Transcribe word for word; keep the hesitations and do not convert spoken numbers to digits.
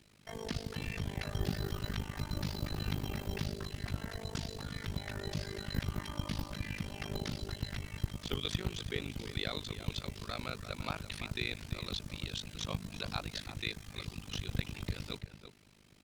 Salutacions ben cordials al començar el programa de Marc Fiter a les vies de so, d'Àlex Fiter a la conducció tècnica del